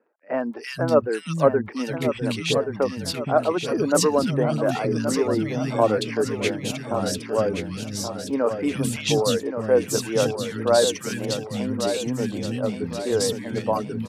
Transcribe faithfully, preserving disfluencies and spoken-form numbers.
and, and other other communication other social. I, I would say the number one thing that I really taught our church during this time was, you know, Ephesians four. It says that we are to strive for the unity of the Spirit and the bond of